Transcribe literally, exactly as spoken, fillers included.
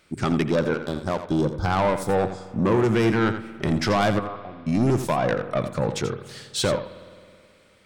come together and help be a powerful motivator and driver, unifier of culture. So